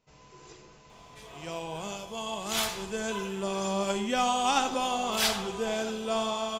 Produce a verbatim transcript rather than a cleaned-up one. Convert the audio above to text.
يا أبا عبد الله يا أبا عبد الله